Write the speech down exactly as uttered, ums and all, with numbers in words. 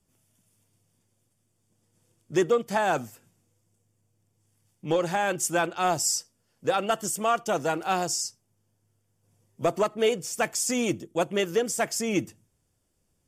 They don't have more hands than us. They are not smarter than us. But what made succeed, what made them succeed